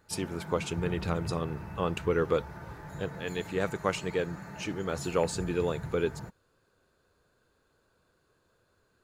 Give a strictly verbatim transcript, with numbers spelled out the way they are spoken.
received this question many times on, on Twitter, but and, and if you have the question again, shoot me a message. I'll send you the link. But it's